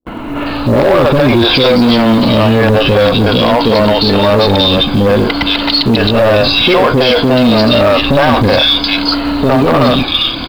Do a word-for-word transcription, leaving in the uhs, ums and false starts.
Well, one of the things that struck me on, on here, which uh, is also on the level on this committee, is a uh, short thing on uh, sound test. So I'm going to